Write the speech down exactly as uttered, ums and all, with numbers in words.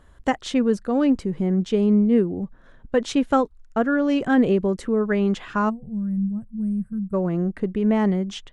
That she was going to him, Jane knew, but she felt utterly unable to arrange how or in what way her going could be managed.